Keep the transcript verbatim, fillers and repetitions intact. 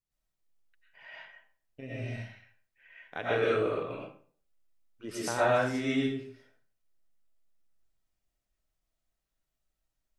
Eh, aduh, bisa sih.